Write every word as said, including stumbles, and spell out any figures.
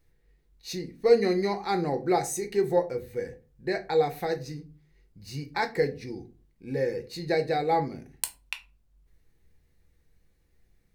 Tsi ƒe nyɔnyɔ anɔ blaasieke vɔ eve ɖe alafa dzi. Dzi ake dzo le tsidzadza la me.